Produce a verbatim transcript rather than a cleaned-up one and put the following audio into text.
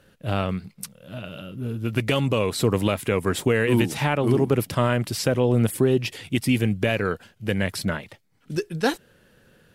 um, uh, the, the gumbo sort of leftovers, where if ooh, it's had a little ooh. bit of time to settle in the fridge, it's even better the next night. Th- that